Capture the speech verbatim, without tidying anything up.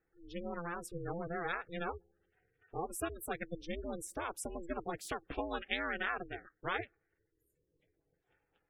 jingling around so you know where they're at, you know? All of a sudden, it's like if the jingling stops, someone's going to like start pulling Aaron out of there, right?